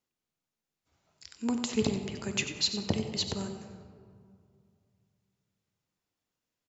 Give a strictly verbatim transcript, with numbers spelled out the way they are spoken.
мультфильм пикачу смотреть бесплатно